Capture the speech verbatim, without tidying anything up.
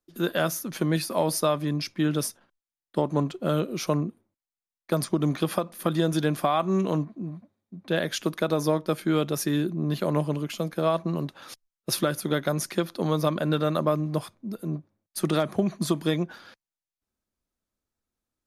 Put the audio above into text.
erst für mich aussah wie ein Spiel, das Dortmund äh, schon ganz gut im Griff hat, verlieren sie den Faden und der Ex-Stuttgarter sorgt dafür, dass sie nicht auch noch in Rückstand geraten und das vielleicht sogar ganz kippt, um uns am Ende dann aber noch in, zu drei Punkten zu bringen.